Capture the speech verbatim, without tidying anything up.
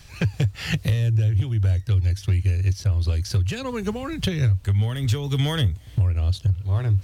and uh, he'll be back, though, next week, it sounds like. So, gentlemen, good morning to you. Good morning, Joel. Good morning. Morning, Austin. Morning.